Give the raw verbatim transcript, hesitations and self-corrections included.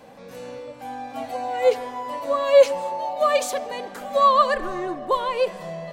Why, why, why should men quarrel? Why,